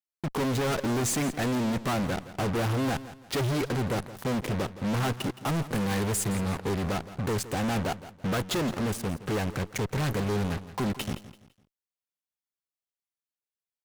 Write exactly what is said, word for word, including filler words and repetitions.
ꯀꯨꯝꯖꯥ ꯂꯤꯁꯤꯡ ꯑꯅꯤ ꯅꯤꯄꯥꯟꯗ ꯑꯕ꯭ꯔꯥꯍꯝꯅ ꯆꯍꯤ ꯑꯗꯨꯗ ꯐꯣꯡꯈꯤꯕ ꯃꯍꯥꯛꯀꯤ ꯑꯃꯠꯇ ꯉꯥꯏꯔꯕ ꯁꯤꯅꯦꯃꯥ ꯑꯣꯏꯔꯤꯕ ꯗꯣꯁ꯭ꯇꯥꯅꯥꯗ ꯕꯆꯆꯟ ꯑꯃꯁꯨꯡ ꯄ꯭ꯔꯤꯌꯥꯡꯀꯥ ꯆꯣꯄ꯭ꯔꯥꯒ ꯂꯣꯏꯅꯅ ꯀꯨꯝꯈꯤ꯫